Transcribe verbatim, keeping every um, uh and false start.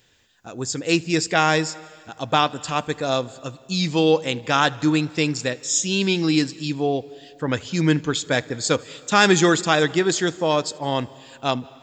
uh, with some atheist guys uh, about the topic of, of evil and God doing things that seemingly is evil from a human perspective. So time is yours, Tyler. Give us your thoughts on um,